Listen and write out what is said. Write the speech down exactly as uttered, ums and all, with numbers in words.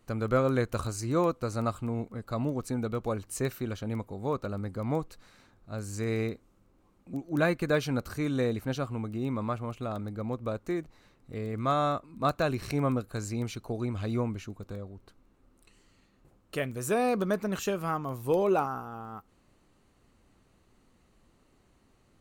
אתה מדבר על תחזיות, אז אנחנו כאמור רוצים לדבר פה על צפי לשנים הקרובות, על המגמות, אז אולי כדאי שנתחיל, לפני שאנחנו מגיעים ממש ממש למגמות בעתיד, מה, מה התהליכים המרכזיים שקורים היום בשוק התיירות? כן, וזה באמת אני חושב המבוא ל...